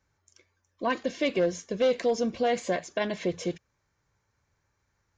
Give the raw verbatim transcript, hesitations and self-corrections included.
Like the figures, the vehicles and playsets benefited